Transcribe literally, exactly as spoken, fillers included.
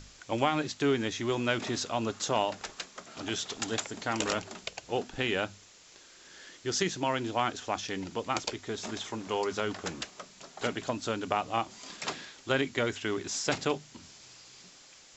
And while it's doing this, you will notice on the top, I'll just lift the camera up here, you'll see some orange lights flashing, but that's because this front door is open. Don't be concerned about that. Let it go through its setup.